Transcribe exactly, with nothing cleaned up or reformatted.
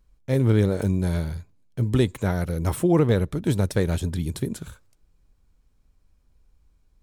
En we willen een, uh, een blik naar, uh, naar voren werpen, dus naar tweeduizend drieëntwintig.